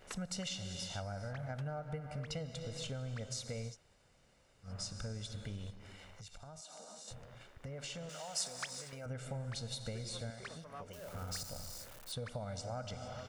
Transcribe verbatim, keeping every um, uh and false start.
Mathematicians, however, have not been content with showing that space is supposed to be is possible. They have shown also that many other forms of space are equally possible, so far as logic